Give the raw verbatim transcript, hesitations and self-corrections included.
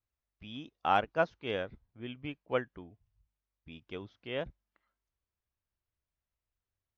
P R का square will be equal to P Q square.